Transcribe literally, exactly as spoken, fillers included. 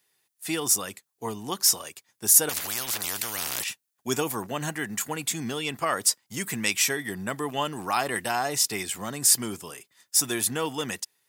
feels like, or looks like the set of wheels in your garage. With over one hundred twenty-two million parts, you can make sure your number one ride or die stays running smoothly, so there's no limit